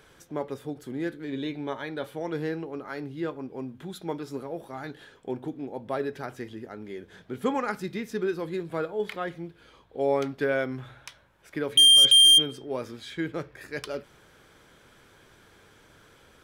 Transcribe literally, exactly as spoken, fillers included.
Mal, ob das funktioniert. Wir legen mal einen da vorne hin und einen hier und, und pusten mal ein bisschen Rauch rein und gucken, ob beide tatsächlich angehen. Mit fünfundachtzig Dezibel ist auf jeden Fall ausreichend und ähm, es geht auf jeden Fall schön ins Ohr. Es ist ein schöner Greller.